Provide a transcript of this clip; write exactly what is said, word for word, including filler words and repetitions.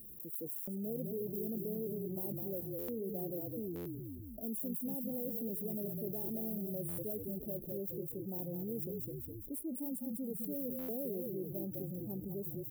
and notably the inability to modulate food out of food. And since modulation is one of the predominant and most striking characteristics of modern music, this would constitute a serious barrier to advances in composition.